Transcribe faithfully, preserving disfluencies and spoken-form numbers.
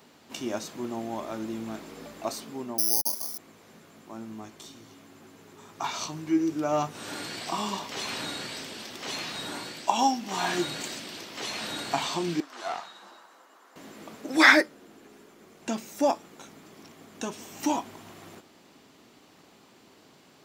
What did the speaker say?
Okay, Hasbunallah al-liman Hasbunallah wal maki. Alhamdulillah. Oh. Oh my. Alhamdulillah. What the fuck? The fuck?